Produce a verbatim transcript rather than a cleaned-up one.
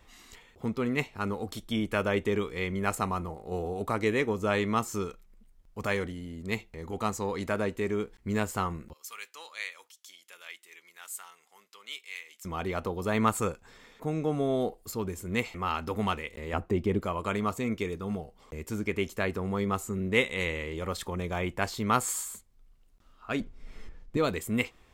本当にね、あの、お聞きいただいている、えー、皆様のおかげでございます。お便りね、ご感想いただいている皆さん、それと、えー、お聞きいただいている皆さん、本当に、えー、いつもありがとうございます。今後もそうですね、まあどこまでやっていけるかわかりませんけれども、えー、続けていきたいと思いますんで、えー、よろしくお願いいたします。はい。ではですね、